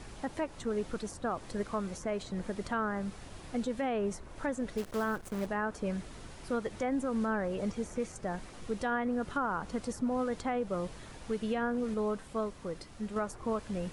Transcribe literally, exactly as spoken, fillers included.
effectually put a stop to the conversation for the time, and Gervase, presently glancing about him, saw that Denzil Murray and his sister were dining apart at a smaller table with young Lord Fulkwood and Ross Courtney,